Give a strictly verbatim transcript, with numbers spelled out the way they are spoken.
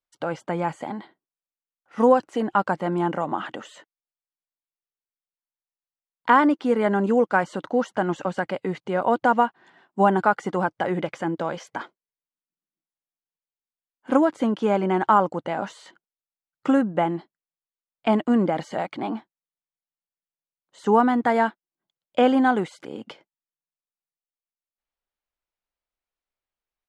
kaksitoista jäsen. Ruotsin Akatemian romahdus. Äänikirjan on julkaissut kustannusosakeyhtiö Otava vuonna kaksituhattayhdeksäntoista. Ruotsinkielinen alkuteos. Klubben, en undersökning. Suomentaja Elina Lustig.